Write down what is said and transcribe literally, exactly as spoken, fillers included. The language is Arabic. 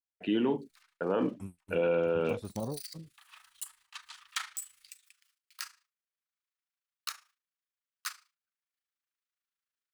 كيلو. تمام. آه تتمرن